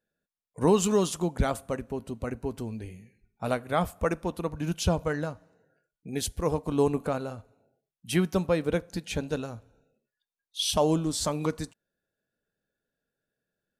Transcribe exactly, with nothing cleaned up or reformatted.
రోజు రోజుకు గ్రాఫ్ పడిపోతూ పడిపోతూ ఉంది. అలా గ్రాఫ్ పడిపోతున్నప్పుడు నిరుత్సాహపడలా, నిస్పృహకు లోను కాల, జీవితంపై విరక్తి చెందల. సౌలు సంగతి